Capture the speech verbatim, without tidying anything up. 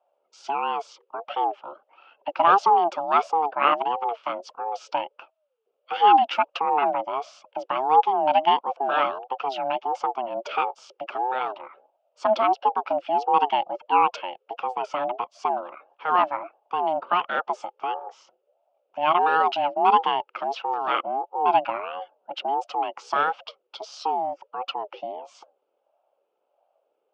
serious or painful. It could also mean to lessen the gravity of an offense or mistake. A handy trick to remember this is by linking mitigate with mild because you're making something intense become milder. Sometimes people confuse mitigate with irritate because they sound a bit similar. However, they mean quite opposite things. The etymology of mitigate comes from the Latin mitigare, which means to make soft, to soothe, or to appease.